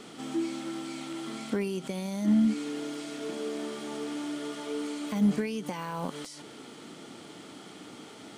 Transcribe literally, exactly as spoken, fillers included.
Breathe in and breathe out.